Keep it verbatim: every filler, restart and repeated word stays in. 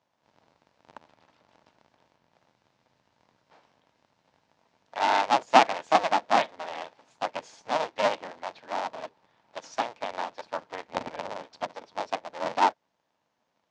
Uh, one second. Something about Brighton, man. It's like it's snowy day here in Montreal, but the sun came out just for a brief moment. I expected this one second. I'll be right back.